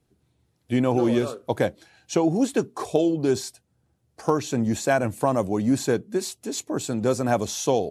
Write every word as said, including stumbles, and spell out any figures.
Do you know who no, he is? Not. Okay. So who's the coldest person you sat in front of where you said, this, this person doesn't have a soul?